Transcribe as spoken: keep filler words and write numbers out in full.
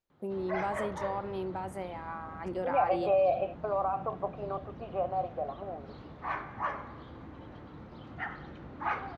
quindi in base ai giorni, in base a- agli Quindi orari. avete esplorato un pochino tutti i generi della musica.